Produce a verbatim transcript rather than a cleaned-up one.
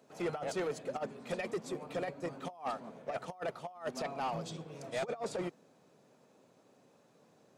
to you about too is uh, connected to connected car, like car to car technology. Yep. What else are you?